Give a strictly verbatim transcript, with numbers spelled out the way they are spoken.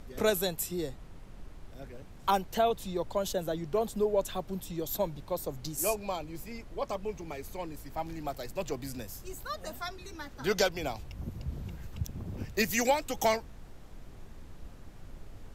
yeah. present here. Okay. And tell to your conscience that you don't know what happened to your son because of this. Young man, you see, what happened to my son is a family matter. It's not your business. It's not a family matter. Do you get me now? If you want to con